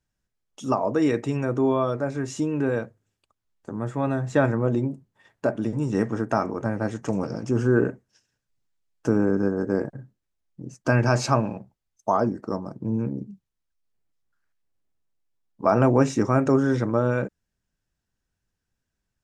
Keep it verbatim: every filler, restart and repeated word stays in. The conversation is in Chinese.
老的也听得多，但是新的怎么说呢？像什么林大林俊杰不是大陆，但是他是中文的，就是对对对对对，但是他唱华语歌嘛，嗯，完了，我喜欢都是什么